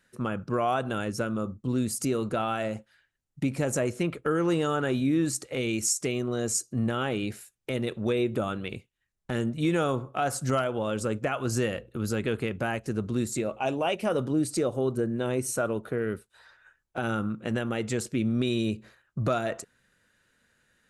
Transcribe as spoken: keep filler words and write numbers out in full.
my broad knives, I'm a blue steel guy because I think early on I used a stainless knife and it waved on me. And, you know, us drywallers, like that was it. It was like, okay, back to the blue steel. I like how the blue steel holds a nice subtle curve. Um, and that might just be me, but